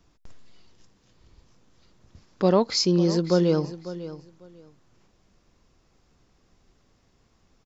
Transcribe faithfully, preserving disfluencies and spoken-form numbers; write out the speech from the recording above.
порок синий заболел